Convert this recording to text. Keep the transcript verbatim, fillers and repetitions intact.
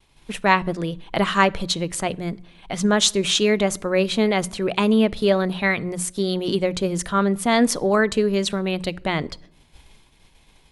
rapidly at a high pitch of excitement, as much through sheer desperation as through any appeal inherent in the scheme, either to his common sense or to his romantic bent.